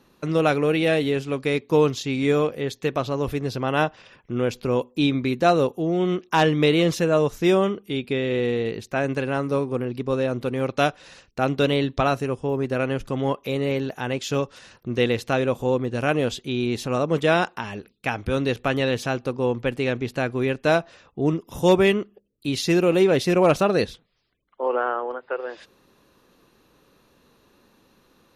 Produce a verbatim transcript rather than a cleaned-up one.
dando la gloria, y es lo que consiguió este pasado fin de semana nuestro invitado, un almeriense de adopción y que está entrenando con el equipo de Antonio Horta tanto en el Palacio de los Juegos Mediterráneos como en el anexo del Estadio de los Juegos Mediterráneos. Y saludamos ya al campeón de España del salto con pértiga en pista cubierta, un joven Isidro Leiva. Isidro, buenas tardes. Hola, buenas tardes.